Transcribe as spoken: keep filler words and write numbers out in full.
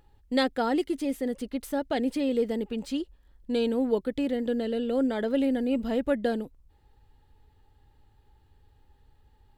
నా కాలికి చేసిన చికిత్స పనిచేయలేదనిపించి నేను ఒకటి రెండు నెలల్లో నడవలేనని భయపడ్డాను.